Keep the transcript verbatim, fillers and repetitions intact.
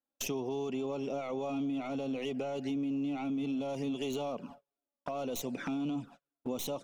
الشهور والأعوام على العباد من نعم الله الغزار. قال سبحانه: وسخر